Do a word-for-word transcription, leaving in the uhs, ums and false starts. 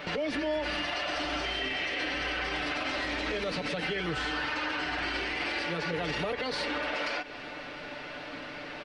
Κόσμο, ένας από τους αγγέλους μιας μεγάλης μάρκας.